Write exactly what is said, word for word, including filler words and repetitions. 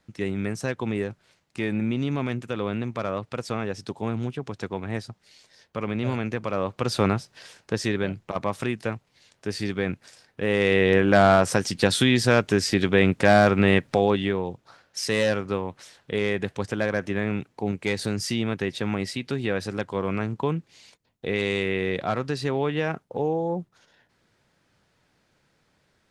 cantidad inmensa de comida que mínimamente te lo venden para dos personas. Ya si tú comes mucho, pues te comes eso. Pero Claro, mínimamente para dos personas te sirven claro. papa frita, te sirven eh, la salchicha suiza, te sirven carne, pollo, cerdo. Eh, después te la gratinan con queso encima, te echan maicitos y a veces la coronan con eh, arroz de cebolla o